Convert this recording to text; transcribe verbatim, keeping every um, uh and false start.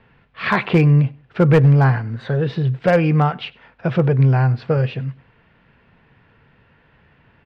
hacking Forbidden Lands. So this is very much a Forbidden Lands version.